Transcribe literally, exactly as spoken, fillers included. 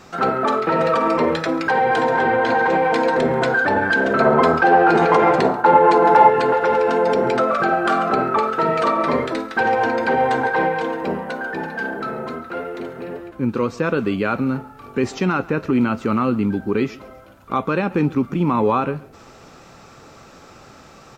Într-o seară de iarnă, pe scena Teatrului Național din București, apărea pentru prima oară